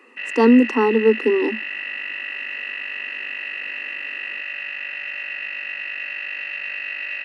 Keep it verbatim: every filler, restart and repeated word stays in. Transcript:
Stem the tide of opinion.